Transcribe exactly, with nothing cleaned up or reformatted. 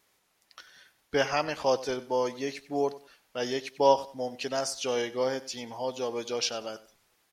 به همین خاطر با یک برد و یک باخت ممکن است جایگاه تیمها جابجا شود.